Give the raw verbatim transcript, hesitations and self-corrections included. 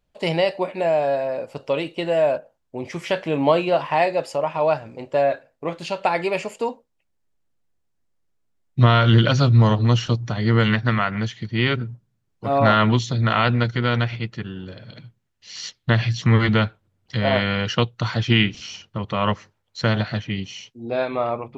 هناك واحنا في الطريق كده ونشوف شكل الميه حاجه بصراحه. وهم انت رحت شط عجيبه شفته؟ ما للأسف ما رحناش شط عجيبة لأن إحنا ما قعدناش كتير. وإحنا اه. بص إحنا قعدنا كده ناحية ال ناحية اسمه إيه ده، اه. آه شط حشيش لو تعرفه، سهل حشيش. لا ما رحت.